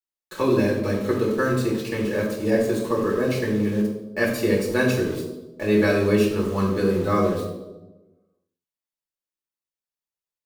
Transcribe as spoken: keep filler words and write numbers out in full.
co-led by cryptocurrency exchange F T X's corporate venturing unit, F T X Ventures, at a valuation of one billion dollars.